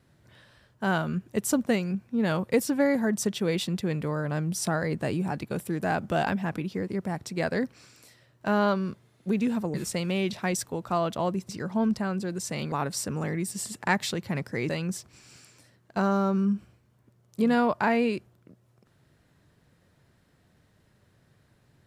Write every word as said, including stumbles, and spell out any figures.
Um, it's something, you know, it's a very hard situation to endure, and I'm sorry that you had to go through that, but I'm happy to hear that you're back together. Um, we do have a lot of the same age, high school, college, all these, your hometowns are the same, a lot of similarities. This is actually kind of crazy things. Um, you know, I...